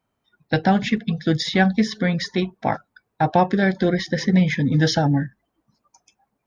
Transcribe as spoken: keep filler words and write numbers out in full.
The township includes Yankee Springs State Park, a popular tourist destination in the summer.